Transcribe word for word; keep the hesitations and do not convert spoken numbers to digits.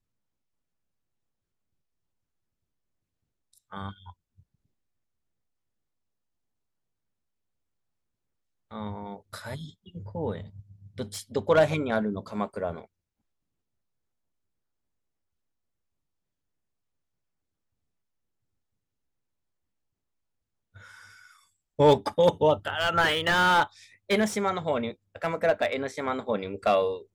ああ、海浜公園。どっち、どこら辺にあるの、鎌倉の？ここ、わからないな。江ノ島の方に、鎌倉か江ノ島の方に向かう